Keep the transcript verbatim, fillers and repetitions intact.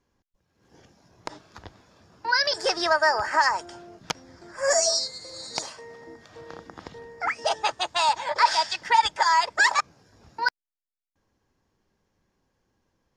Let me give you a little hug. I got your credit card.